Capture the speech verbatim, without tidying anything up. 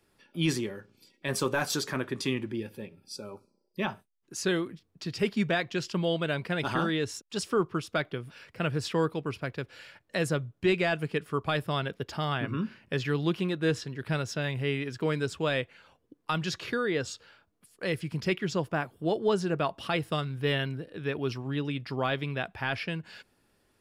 easier. And so that's just kind of continued to be a thing. So, yeah. So to take you back just a moment, I'm kind of uh-huh. curious, just for perspective, kind of historical perspective, as a big advocate for Python at the time, mm-hmm. as you're looking at this and you're kind of saying, hey, it's going this way, I'm just curious, if you can take yourself back, what was it about Python then that was really driving that passion?